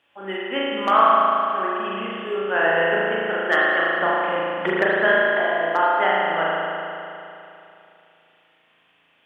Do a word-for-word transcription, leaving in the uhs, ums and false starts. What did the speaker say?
On a huit morts qui ont été élus sur euh, le comité de coordination, donc euh, deux personnes euh, passées à la mode.